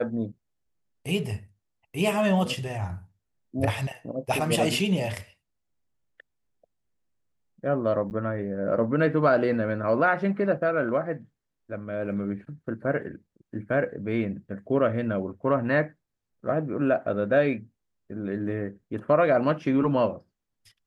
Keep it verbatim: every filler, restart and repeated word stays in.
يا ابني. ايه ده؟ ايه يا عم الماتش ده يا عم؟ ده ماتش احنا ده ماتش احنا مش الدرجة. عايشين يا اخي. يلا ربنا ي... ربنا يتوب علينا منها والله. عشان كده فعلا الواحد لما لما بيشوف الفرق الفرق بين الكرة هنا والكرة هناك، الواحد بيقول لا، ده ده ي- اللي يتفرج على الماتش يجيله مغص.